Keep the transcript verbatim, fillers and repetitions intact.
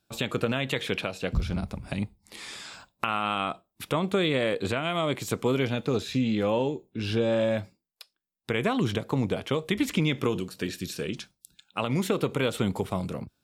vlastne ako tá najťažšia časť akože na tom, hej. A v tomto je zaujímavé, keď sa pozrieš na toho sí í ó, že predal už dakomu dačo, typicky nie produkt tej Stage, ale musel to predať svojim co-founderom.